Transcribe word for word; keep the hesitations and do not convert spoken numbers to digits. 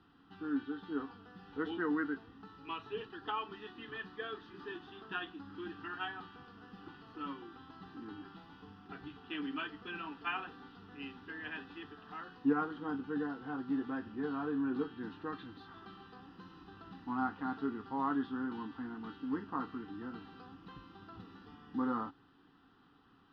Who's this here? They're well, still with it. My sister called me just a few minutes ago. She said she'd take it and put it in her house. So, mm. I guess, can we maybe put it on a pallet and figure out how to ship it to her? Yeah, I just going to have to figure out how to get it back together. I didn't really look at the instructions when I kind of took it apart. I just really wasn't paying that much. We can probably put it together. But, uh,